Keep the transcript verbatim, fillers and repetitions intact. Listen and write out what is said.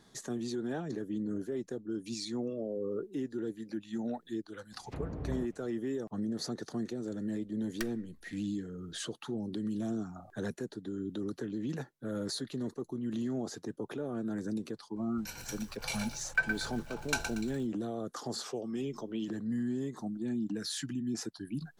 C'est un visionnaire, il avait une véritable vision euh, et de la ville de Lyon et de la métropole. Quand il est arrivé en dix-neuf cent quatre-vingt-quinze à la mairie du neuvième et puis euh, surtout en deux mille un à, à la tête de, de l'hôtel de ville, euh, ceux qui n'ont pas connu Lyon à cette époque-là, hein, dans les années quatre-vingts, les années quatre-vingt-dix, ne se rendent pas compte combien il a transformé, combien il a mué, combien il a sublimé cette ville.